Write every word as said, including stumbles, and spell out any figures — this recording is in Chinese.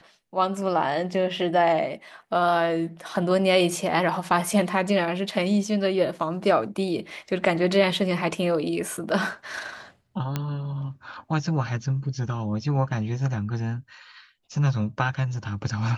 王祖蓝就是在呃很多年以前，然后发现他竟然是陈奕迅的远房表弟，就是感觉这件事情还挺有意思的。哦，哇，这我还真不知道哦，就我感觉这两个人是那种八竿子打不着的